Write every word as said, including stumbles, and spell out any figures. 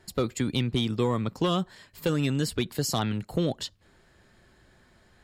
spoke to M P Laura McClure, filling in this week for Simon Court.